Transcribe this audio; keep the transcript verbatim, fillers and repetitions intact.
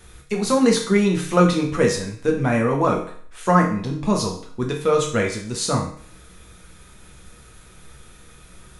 It was on this green floating prison that Maya awoke, frightened and puzzled with the first rays of the sun.